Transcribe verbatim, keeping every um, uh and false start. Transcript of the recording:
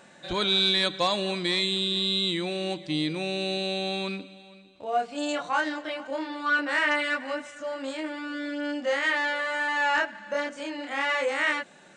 لقوم يوقنون وفي خلقكم وما يبث من دابة آيات